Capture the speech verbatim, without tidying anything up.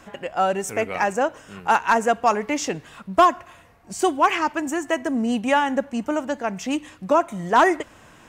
uh, respect Regard. as a mm. uh, as a politician. But so what happens is that the media and the people of the country got lulled